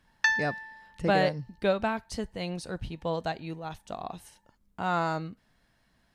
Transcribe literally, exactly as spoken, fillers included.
Yep. Take but it in. Go back to things or people that you left off. Um,